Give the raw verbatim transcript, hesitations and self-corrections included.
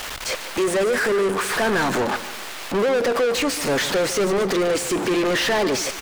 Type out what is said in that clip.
и заехали в канаву. Было такое чувство, что все внутренности перемешались,